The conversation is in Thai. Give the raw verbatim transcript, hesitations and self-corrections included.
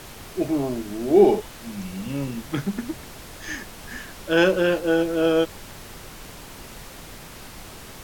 โอ้โหเออเออเออเออ